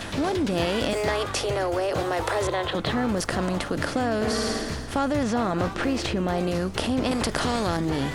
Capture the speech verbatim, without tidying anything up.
One day, in nineteen oh eight, when my presidential term was coming to a close, Father Zom, a priest whom I knew, came in to call on me.